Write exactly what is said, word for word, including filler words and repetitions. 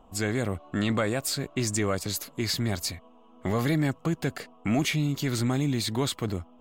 за веру не боятся издевательств и смерти. Во время пыток мученики взмолились Господу